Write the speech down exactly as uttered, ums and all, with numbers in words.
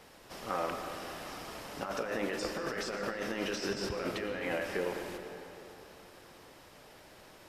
Um, not that I think it's a perfect setup or anything, just this is what I'm doing, and I feel